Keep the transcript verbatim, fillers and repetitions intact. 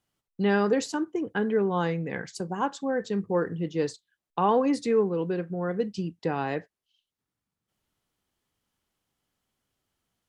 No, there's something underlying there. So that's where it's important to just always do a little bit of more of a deep dive.